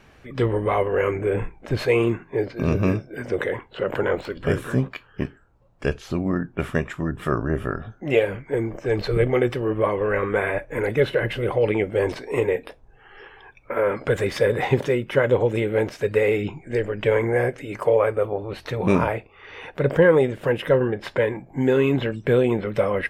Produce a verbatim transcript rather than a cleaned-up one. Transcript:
to revolve around the, the scene. It's, mm-hmm. it's okay. So I pronounced it river. I think it, that's the word, the French word for river. Yeah, and, and so they wanted to revolve around that, and I guess they're actually holding events in it. Uh, but they said if they tried to hold the events the day they were doing that, the E. coli level was too mm. high. But apparently the French government spent millions or billions of dollars